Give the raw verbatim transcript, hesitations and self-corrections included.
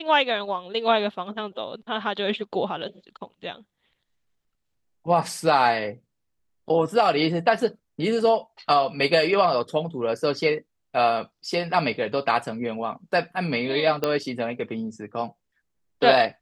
另外一个人往另外一个方向走，那他就会去过他的时空，这样。哇塞，我知道你的意思，但是你是说，呃，每个愿望有冲突的时候，先呃先让每个人都达成愿望，但按每个愿望都会形成一个平行时空，对不对？